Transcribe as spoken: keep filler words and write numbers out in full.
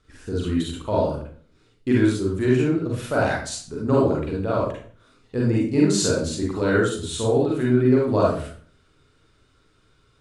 as we used to call it. It is the vision of facts that no one can doubt. And the incense declares the sole divinity of life.